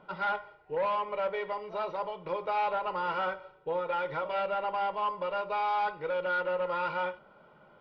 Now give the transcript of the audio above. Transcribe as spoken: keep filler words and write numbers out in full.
ओम रविवंश समुद्धुताय नमः। ओम राघवाय नमः। ओम भरताग्रजाय नमः।